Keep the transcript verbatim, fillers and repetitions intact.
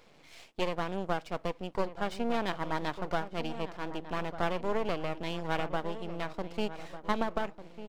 Երևանում վարչապետ Նիկոլ Փաշինյանը համանախագահների հետ հանդիպմանը կարևորել է Լեռնային Ղարաբաղի հիմնախնդրի համաբար